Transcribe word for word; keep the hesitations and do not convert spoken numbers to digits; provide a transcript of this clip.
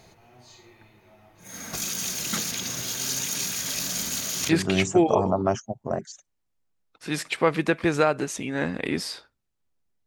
Diz que, Tudo isso torna tipo, mais complexo. diz que, tipo, a vida é pesada, assim, né? É isso?